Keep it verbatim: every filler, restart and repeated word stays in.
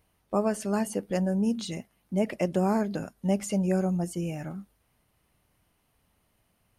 Povas lase plenumiĝi nek Eduardo, nek sinjoro Maziero.